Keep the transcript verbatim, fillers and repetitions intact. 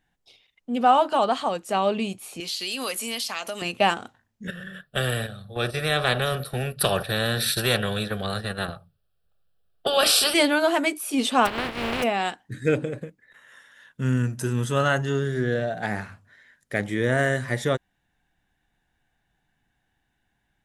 你把我搞得好焦虑，其实因为我今天啥都没干。哎，我今天反正从早晨十点钟一直忙到现在了。我十点钟都还没起床呢，今天。嗯，怎么说呢？就是哎呀，感觉还是要。